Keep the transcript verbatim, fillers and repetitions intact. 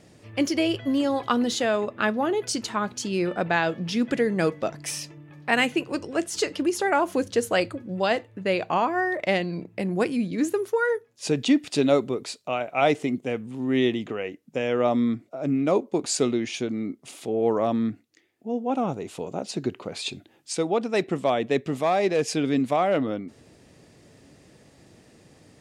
And today, Neil, on the show, I wanted to talk to you about Jupyter Notebooks. And I think let's just, can we start off with just like what they are and, and what you use them for? So Jupyter Notebooks, I, I think they're really great. They're um a notebook solution for, um well, what are they for? That's a good question. So what do they provide? They provide a sort of environment